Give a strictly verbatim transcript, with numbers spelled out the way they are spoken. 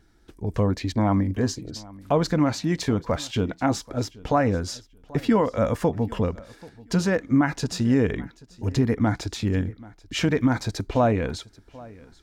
authorities now mean business. I was going to ask you two a question. As as players, if you're at a football club, does it matter to you, or did it matter to you? Should it matter to players